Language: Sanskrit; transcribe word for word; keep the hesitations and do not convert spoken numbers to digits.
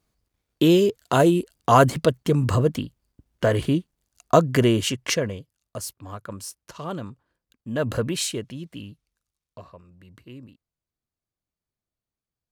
ए ऐ आधिपत्यं भवति तर्हि अग्रे शिक्षणे अस्माकं स्थानं न भविष्यतीति अहं बिभेमि।